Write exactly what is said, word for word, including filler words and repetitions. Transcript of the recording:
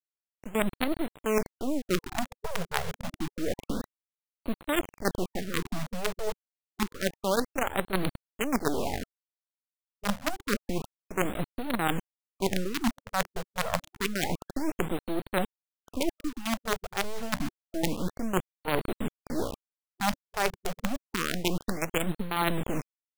Der Pentecost in sich als unreichlich wirken. Die christliche Verhalten Jesu ist als solche also nicht singulär. Im Unterschied zu den Athenern, deren Lebenspraxis wohl auf strenge Askese beruhte, legte Jesus einen Lebenston und Genussfreudigen Spur. Das zeigt sich nicht nur an dem schon erwähnten Mal mit dem